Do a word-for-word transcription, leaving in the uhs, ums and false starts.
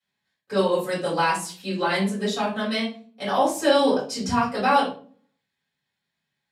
go over the last few lines of the Shahnameh, and also to talk about